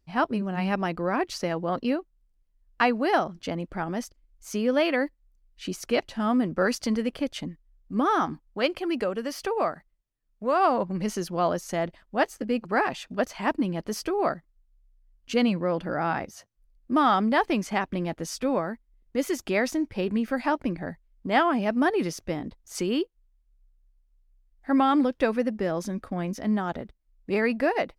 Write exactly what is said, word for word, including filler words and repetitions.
Help me when I have my garage sale, won't you?" "I will," Jenny promised. "See you later." She skipped home and burst into the kitchen. "Mom, when can we go to the store?" "Whoa," Missus Wallace said. "What's the big rush? What's happening at the store?" Jenny rolled her eyes. "Mom, nothing's happening at the store. Missus Garrison paid me for helping her. Now I have money to spend. See?" Her mom looked over the bills and coins and nodded. "Very good.